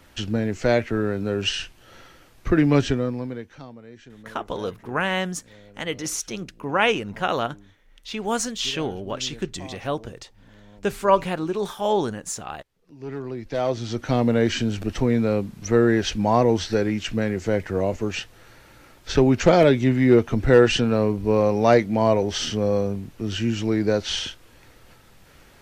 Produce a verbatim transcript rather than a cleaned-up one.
manufacturer, and there's pretty much an unlimited combination of couple of grams and a distinct grey in colour. She wasn't sure what she could do to help it. The frog had a little hole in its side. Literally thousands of combinations between the various models that each manufacturer offers. So we try to give you a comparison of uh, like models. Uh, because usually that's